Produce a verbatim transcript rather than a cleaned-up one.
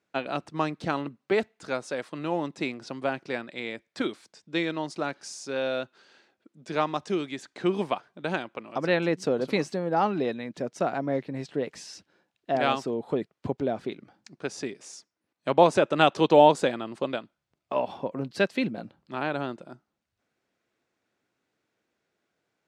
att man kan bättra sig från någonting som verkligen är tufft. Det är någon slags eh, dramaturgisk kurva det här på något sätt. Ja, men det är lite så. Det så finns nu en anledning till att så här, American History X är ja. en så sjukt populär film. Precis. Jag har bara sett den här trottoarscenen från den. Oh, har du inte sett filmen? Nej, det har jag inte.